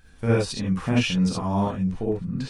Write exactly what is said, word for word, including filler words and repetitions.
First impressions are important.